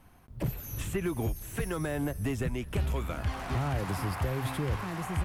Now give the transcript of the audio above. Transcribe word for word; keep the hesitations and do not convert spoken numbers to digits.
C'est le groupe phénomène des années quatre-vingts. Hi, this is Dave Stewart. Hi, this is